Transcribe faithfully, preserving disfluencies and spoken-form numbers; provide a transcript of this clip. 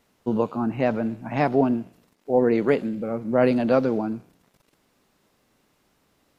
book on heaven. I have one already written, but I'm writing another one.